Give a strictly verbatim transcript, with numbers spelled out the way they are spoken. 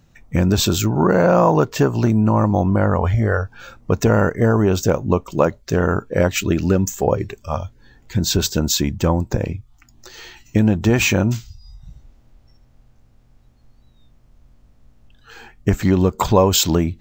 And this is relatively normal marrow here, but there are areas that look like they're actually lymphoid uh, consistency, don't they? In addition, if you look closely,